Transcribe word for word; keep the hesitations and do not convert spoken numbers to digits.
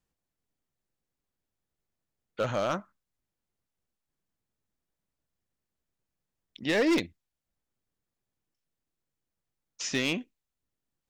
Aham. E aí? Sim.